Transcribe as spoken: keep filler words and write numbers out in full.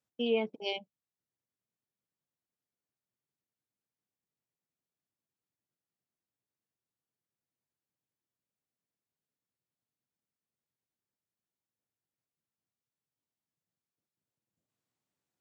Sí, así es.